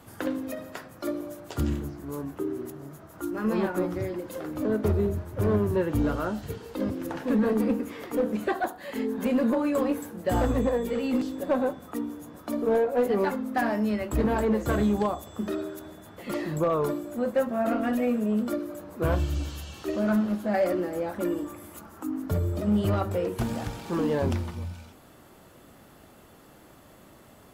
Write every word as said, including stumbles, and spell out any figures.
Mamaya ako yung girly ko. Ano to, di? Ano, narigla ka? Dinugo yung isda. Dreams ka. Sasaktan yun. Kinain na sariwa. Wow. Puta, parang ano yun eh. Ha? Parang masaya na, yaki mix. Iniwa pa isda. Ano yan?